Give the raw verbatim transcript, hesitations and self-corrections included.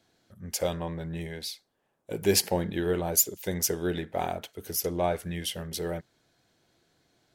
and turn on the news. At this point, you realize that things are really bad because the live newsrooms are empty.